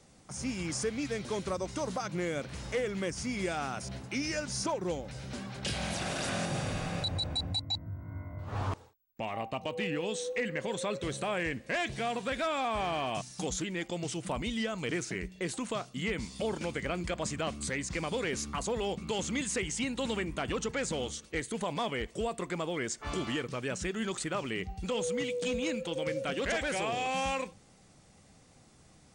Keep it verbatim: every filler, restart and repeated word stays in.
Así se miden contra doctor Wagner, el Mesías y el Zorro. Para tapatíos, el mejor salto está en Écar de Gas. Cocine como su familia merece. Estufa I E M, horno de gran capacidad, seis quemadores a solo dos mil seiscientos noventa y ocho pesos. Estufa Mave, cuatro quemadores, cubierta de acero inoxidable, dos mil quinientos noventa y ocho pesos.